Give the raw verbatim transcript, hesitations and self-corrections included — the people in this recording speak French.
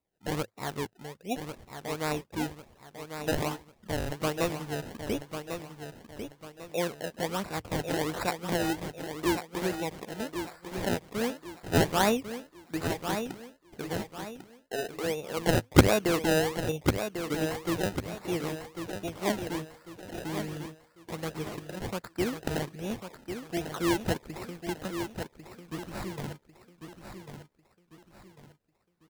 avec mon groupe, on a été, on a été dans voyage université, et on commence à travailler chaque jour et immédiatement, on travaille, on travaille, on travaille, on a plein de choses, plein de choses, on a des choses contre eux, on a bien contre eux, on a créé quelque chose de pas, quelque chose de difficile.